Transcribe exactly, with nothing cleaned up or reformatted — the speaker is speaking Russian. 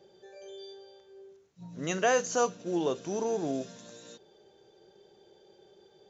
мне нравится акула туруру